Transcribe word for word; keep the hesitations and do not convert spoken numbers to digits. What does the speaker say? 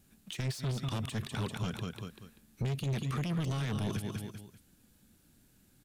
JSON object output, making it pretty reliable if